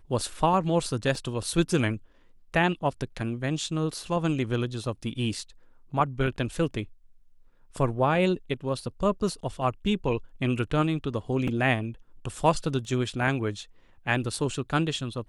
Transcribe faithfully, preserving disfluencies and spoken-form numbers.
was far more suggestive of Switzerland than of the conventional slovenly villages of the East, mud-built and filthy. For while it was the purpose of our people in returning to the Holy Land to foster the Jewish language and the social conditions of